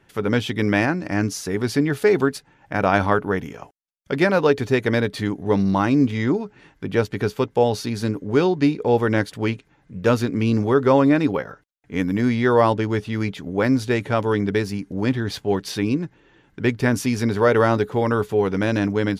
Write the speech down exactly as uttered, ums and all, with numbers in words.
for the Michigan Man and save us in your favorites at iHeartRadio. Again, I'd like to take a minute to remind you that just because football season will be over next week doesn't mean we're going anywhere. In the new year, I'll be with you each Wednesday covering the busy winter sports scene. The Big Ten season is right around the corner for the men and women's